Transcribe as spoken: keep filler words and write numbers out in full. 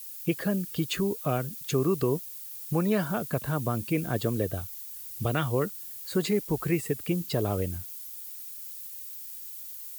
ᱤᱠᱷᱟᱹᱱ ᱠᱤᱪᱷᱩ ᱟᱨ ᱪᱳᱨᱩ ᱫᱚ ᱢᱩᱱᱤᱭᱟᱹᱼᱟᱜ ᱠᱟᱛᱷᱟ ᱵᱟᱝᱠᱤᱱ ᱟᱸᱡᱚᱢ ᱞᱮᱫᱼᱟ ᱾ ᱵᱟᱱᱟ ᱦᱚᱲ ᱥᱚᱡᱷᱮ ᱯᱩᱠᱷᱨᱤ ᱥᱮᱫ ᱠᱤᱱ ᱪᱟᱞᱟᱣ ᱮᱱᱟ ᱾